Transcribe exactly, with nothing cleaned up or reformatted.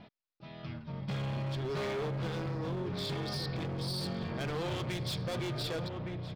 To the open road she skips, an old beach buggy chugs.